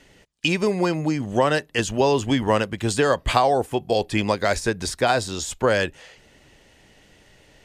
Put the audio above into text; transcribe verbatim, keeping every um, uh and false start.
even when we run it as well as we run it, because they're a power football team, like I said, disguised as a spread,